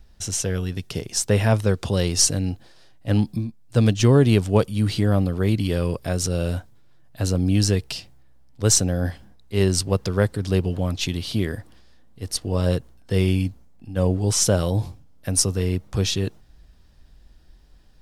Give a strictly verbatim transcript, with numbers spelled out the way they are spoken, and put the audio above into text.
necessarily the case. They have their place, and and the majority of what you hear on the radio as a as a music listener is what the record label wants you to hear. It's what they know will sell, and so they push it